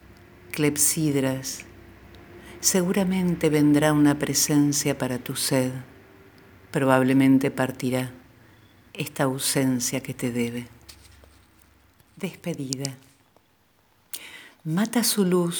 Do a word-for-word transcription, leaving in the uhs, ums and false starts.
clepsidras, seguramente vendrá una presencia para tu sed, probablemente partirá esta ausencia que te debe. Despedida. Mata su luz